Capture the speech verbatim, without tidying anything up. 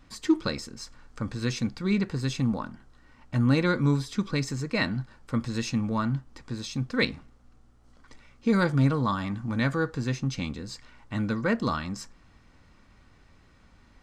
two places, from position three to position one, and later it moves two places again, from position one to position three. Here I've made a line whenever a position changes, and the red lines